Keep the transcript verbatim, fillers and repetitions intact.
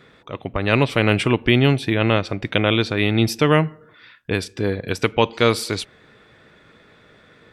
acompañarnos. Financial Opinion. Sigan a Santi Canales ahí en Instagram. Este, este podcast es